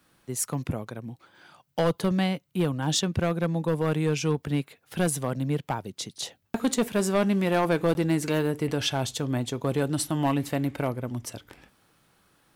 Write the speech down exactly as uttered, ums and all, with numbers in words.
radijskom programu. O tome je u našem programu govorio župnik Fra Zvonimir Pavičić. Kako će, Fra Zvonimire, ove godine izgledati došašće u Međugorju, odnosno molitveni program u crkvi?